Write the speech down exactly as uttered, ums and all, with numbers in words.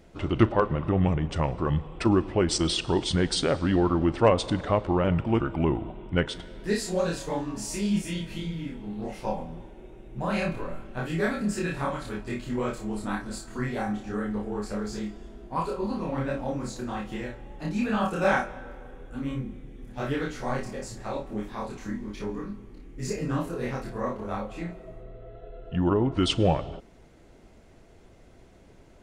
to the Departmental Money Tantrum to replace this scrote snake's every order with frosted copper and glitter glue. Next. This one is from C Z P Rothon. My Emperor, have you ever considered how much of a dick you were towards Magnus pre and during the Horus Heresy? After Ulanor then almost to Nikeir, and even after that? I mean, have you ever tried to get some help with how to treat your children? Is it enough that they had to grow up without you? You are owed this one.